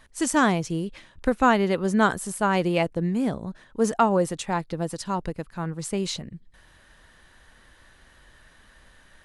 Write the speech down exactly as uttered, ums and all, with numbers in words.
Society, provided it was not society at the mill, was always attractive as a topic of conversation.